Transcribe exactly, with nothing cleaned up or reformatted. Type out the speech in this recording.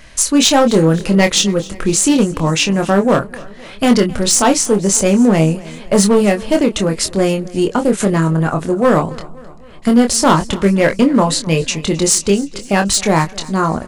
we shall do in connection with the preceding portion of our work, and in precisely the same way as we have hitherto explained the other phenomena of the world, and have sought to bring their inmost nature to distinct, abstract knowledge.